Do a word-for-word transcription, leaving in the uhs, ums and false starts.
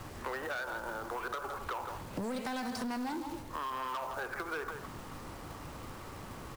Oui, euh, bon, j'ai pas beaucoup de temps. Vous voulez parler à votre maman? Non, est-ce que vous avez...